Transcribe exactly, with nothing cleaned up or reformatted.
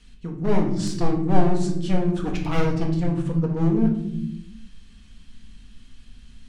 Your walls still walls the dunes which piloted you from the moon?